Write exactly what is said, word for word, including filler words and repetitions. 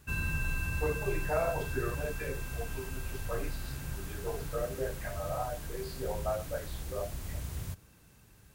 Fue publicada posteriormente en otros muchos países, incluyendo Australia, Canadá, Grecia, Holanda y Sudáfrica.